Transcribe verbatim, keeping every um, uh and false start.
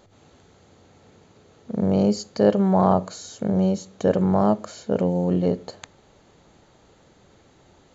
мистер макс мистер макс рулит